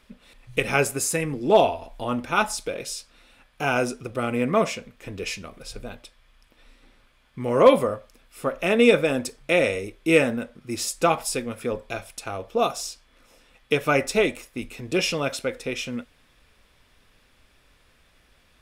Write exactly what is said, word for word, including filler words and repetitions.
It has the same law on path space as the Brownian motion condition on this event. Moreover, for any event A in the stopped sigma field F tau plus, if I take the conditional expectation